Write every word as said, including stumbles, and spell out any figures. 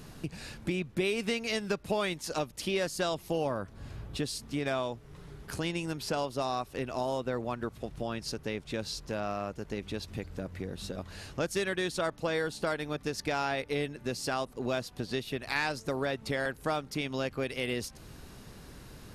be bathing in the points of T S L four. Just, you know, cleaning themselves off in all of their wonderful points that they've just uh, that they've just picked up here. So let's introduce our players, starting with this guy in the southwest position as the Red Terran from Team Liquid. It is